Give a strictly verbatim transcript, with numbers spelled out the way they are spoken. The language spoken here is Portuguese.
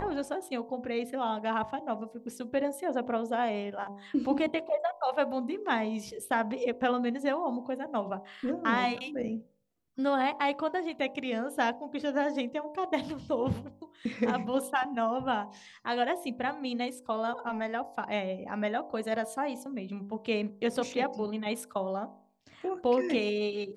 Até hoje eu sou assim, eu comprei, sei lá, uma garrafa nova, eu fico super ansiosa para usar ela, porque ter coisa nova é bom demais, sabe? Eu, pelo menos eu amo coisa nova. Não, eu Aí, também. não é? Aí quando a gente é criança, a conquista da gente é um caderno novo, a bolsa nova. Agora, assim, para mim na escola a melhor, fa- é, a melhor coisa era só isso mesmo, porque eu sofria Oxente, bullying na escola. por quê? porque